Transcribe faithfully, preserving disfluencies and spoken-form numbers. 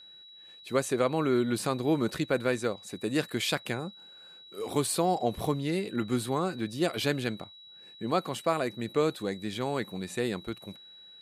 Tu vois, c'est vraiment le, le syndrome TripAdvisor. C'est-à-dire que chacun ressent en premier le besoin de dire « j'aime, j'aime pas ». Mais moi, quand je parle avec mes potes ou avec des gens et qu'on essaye un peu de comprendre,